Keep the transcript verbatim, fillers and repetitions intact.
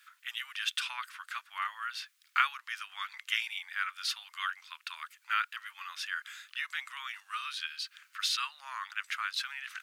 and you would just talk for a couple hours, I would be the one gaining out of this whole garden club talk, not everyone else here. You've been growing roses for so long and have tried so many different